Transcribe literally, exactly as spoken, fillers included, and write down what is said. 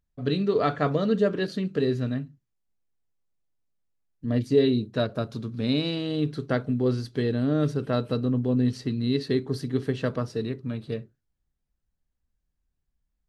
abrindo, acabando de abrir a sua empresa, né? Mas e aí, tá, tá tudo bem? Tu tá com boas esperanças? Tá, tá dando bom nesse início? Aí conseguiu fechar a parceria? Como é que é?